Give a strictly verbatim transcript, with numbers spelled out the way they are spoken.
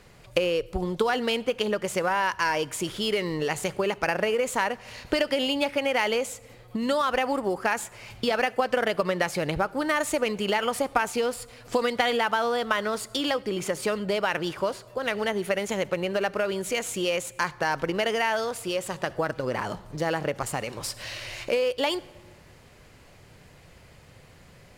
Eh, puntualmente qué es lo que se va a exigir en las escuelas para regresar, pero que en líneas generales no habrá burbujas y habrá cuatro recomendaciones: vacunarse, ventilar los espacios, fomentar el lavado de manos y la utilización de barbijos, con algunas diferencias dependiendo de la provincia, si es hasta primer grado, si es hasta cuarto grado. Ya las repasaremos. Eh, la